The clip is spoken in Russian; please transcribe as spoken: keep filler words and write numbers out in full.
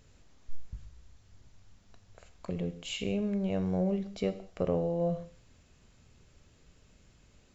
включи мне мультик про